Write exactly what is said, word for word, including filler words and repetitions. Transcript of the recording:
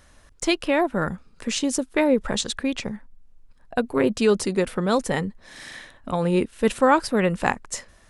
Take care of her, for she is a very precious creature. A great deal too good for Milton. Only fit for Oxford, in fact.